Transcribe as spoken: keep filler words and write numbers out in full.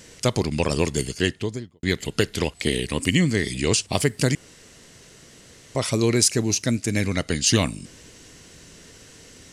Está por un borrador de decreto del gobierno Petro que, en opinión de ellos, afectaría a trabajadores que buscan tener una pensión.